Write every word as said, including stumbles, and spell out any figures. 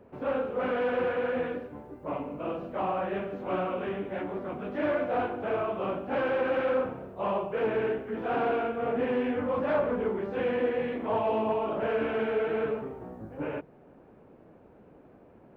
From the sky in swelling hymns come the cheers that tell the tale of victories and the heroes. Ever do we sing all hail.